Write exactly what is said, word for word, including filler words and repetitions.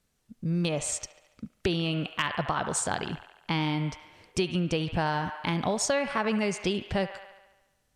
missed being at a Bible study and digging deeper, and also having those deeper